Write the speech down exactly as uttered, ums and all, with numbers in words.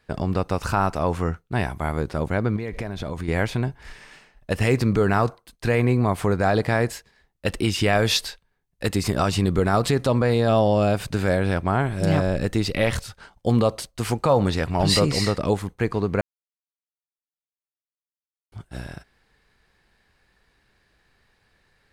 Omdat dat gaat over, nou ja, waar we het over hebben. Meer kennis over je hersenen. Het heet een burn-out training, maar voor de duidelijkheid, het is juist... Het is, als je in de burn-out zit, dan ben je al even te ver, zeg maar. Ja. Uh, het is echt om dat te voorkomen, zeg maar. Om dat, om dat overprikkelde brein... Uh,